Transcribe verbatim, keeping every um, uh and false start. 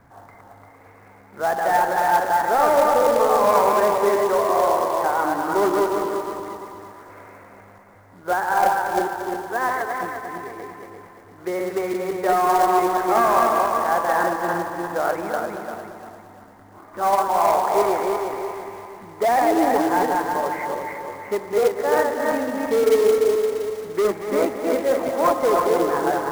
و در اطراف مورد دعا تأمل و از وقتی به میدان کار قدم می‌گذاری تا آخر در این حد باشد که به قدری که به فکر خودتون